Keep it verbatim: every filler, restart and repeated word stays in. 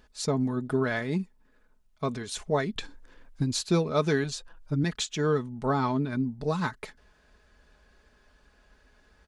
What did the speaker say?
Some were gray, others white, and still others a mixture of brown and black.